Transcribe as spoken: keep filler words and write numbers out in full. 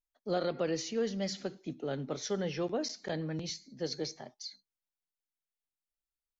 La reparació és més factible en persones joves que en meniscs desgastats.